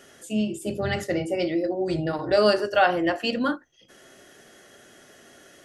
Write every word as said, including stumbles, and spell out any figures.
Sí, sí fue una experiencia que yo dije, uy, no. Luego de eso trabajé en la firma